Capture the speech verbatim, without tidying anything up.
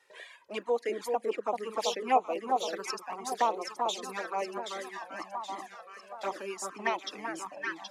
Nie było tej ustawy chyba wychowawczeniowej, no teraz jest ta ustawa wychowawczeniowa i trochę jest inaczej.